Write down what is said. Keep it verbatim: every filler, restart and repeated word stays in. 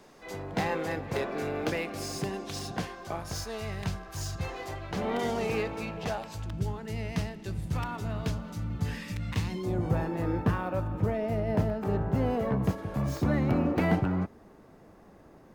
And it didn't make sense or sense. Only if you just wanted to follow, and you're running out of presidents. Sing it.